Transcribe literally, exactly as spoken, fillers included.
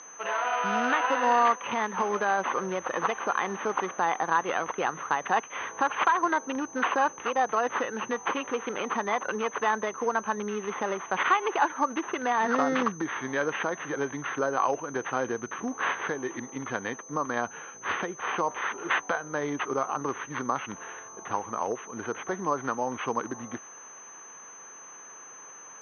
Macklemore Can't Hold Us um jetzt sechs Uhr einundvierzig bei Radio R S G am Freitag. Fast zweihundert Minuten surft jeder Deutsche im Schnitt täglich im Internet und jetzt während der Corona-Pandemie sicherlich wahrscheinlich auch noch ein bisschen mehr als sonst. Ein bisschen, ja. Das zeigt sich allerdings leider auch in der Zahl der Betrugsfälle im Internet. Immer mehr Fake-Shops, Spam-Mails oder andere fiese Maschen tauchen auf und deshalb sprechen wir heute in der Morgenshow mal über die